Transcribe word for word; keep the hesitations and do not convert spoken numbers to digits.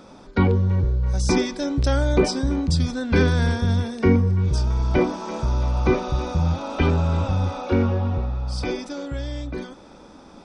I see them dancing to the night. See the rain come.